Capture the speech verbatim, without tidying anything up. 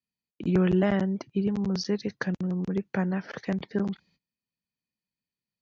Your Land iri mu zerekanwe muri Pan African Film.